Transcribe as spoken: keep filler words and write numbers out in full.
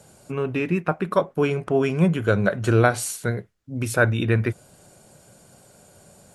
Bunuh diri, tapi kok puing-puingnya juga nggak jelas eh, bisa diidentifikasi.